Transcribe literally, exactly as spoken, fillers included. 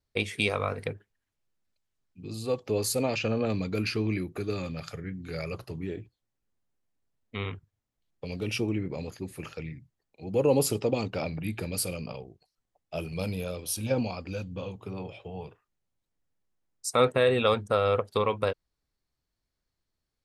تعيش فيها بعد كده. بالظبط. بس انا عشان انا مجال شغلي وكده، انا خريج علاج طبيعي، امم. فمجال شغلي بيبقى مطلوب في الخليج. وبره مصر طبعا كأمريكا مثلا او المانيا، بس ليها معادلات بقى وكده وحوار. بس انا متهيألي لو انت رحت اوروبا